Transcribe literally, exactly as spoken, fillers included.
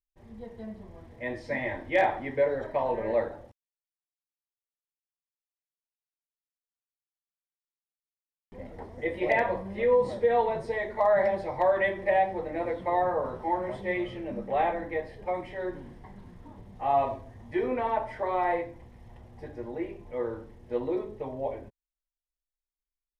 You get them to work. And sand. Yeah, you better have called an alert. If you have a fuel spill, let's say a car has a hard impact with another car or a corner station and the bladder gets punctured, uh, do not try to delete or dilute the water.